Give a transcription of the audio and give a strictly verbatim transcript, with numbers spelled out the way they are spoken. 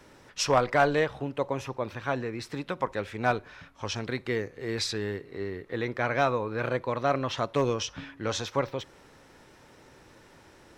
su alcalde junto con su concejal de distrito, porque al final José Enrique es eh, eh, el encargado de recordarnos a todos los esfuerzos